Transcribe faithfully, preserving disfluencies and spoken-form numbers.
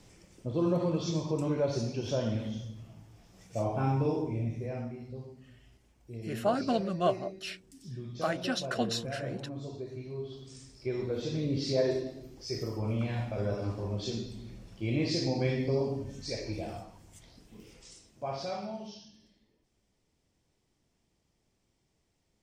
Nosotros nos conocimos con Olga hace muchos años, trabajando en este ámbito. If I'm on the march, I just concentrate que educación inicial se proponía para la transformación que en ese momento se aspiraba. Pasamos